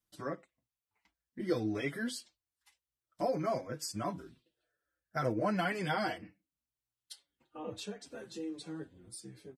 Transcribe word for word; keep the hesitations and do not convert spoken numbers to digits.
Westbrook. Here you go, Lakers. Oh, no, it's numbered. Out of one ninety-nine. Oh, check that James Harden. Let's see if it...